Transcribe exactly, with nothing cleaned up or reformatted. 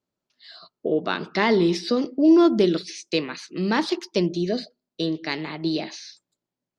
o bancales son uno de los sistemas más extendidos en Canarias.